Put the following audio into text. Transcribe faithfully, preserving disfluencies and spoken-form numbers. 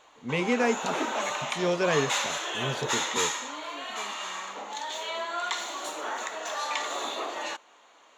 めげない立て必要じゃないですか、飲食って。